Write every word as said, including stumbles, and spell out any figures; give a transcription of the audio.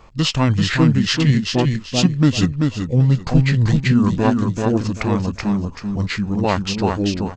This time he showed his teeth, but submitted, only twitching the ear back and forth a time or two when she relaxed her hold.